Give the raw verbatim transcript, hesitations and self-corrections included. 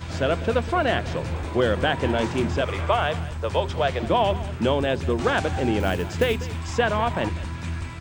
set up to the front axle, where back in nineteen seventy-five, the Volkswagen Golf, known as the Rabbit in the United States, set off and